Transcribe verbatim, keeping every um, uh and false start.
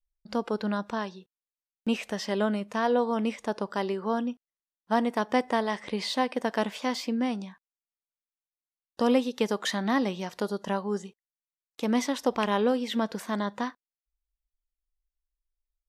τόπο του να πάγει. Νύχτα σελώνει τ' άλογο, νύχτα το καλιγόνι, βάνει τα πέταλα χρυσά και τα καρφιά σημαίνια. Το έλεγε και το ξανάλεγε αυτό το τραγούδι και μέσα στο παραλόγισμα του θανατά